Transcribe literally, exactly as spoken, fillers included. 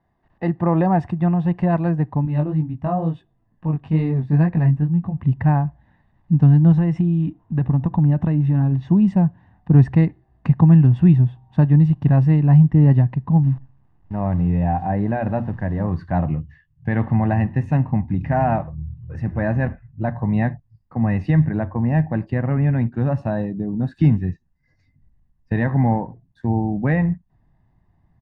El problema es que yo no sé qué darles de comida a los invitados, porque usted sabe que la gente es muy complicada. Entonces no sé si de pronto comida tradicional suiza, pero es que, ¿qué comen los suizos? O sea, yo ni siquiera sé la gente de allá qué come. No, ni idea. Ahí la verdad tocaría buscarlo. Pero como la gente es tan complicada, se puede hacer la comida como de siempre, la comida de cualquier reunión o incluso hasta de, de unos quince. Sería como su buen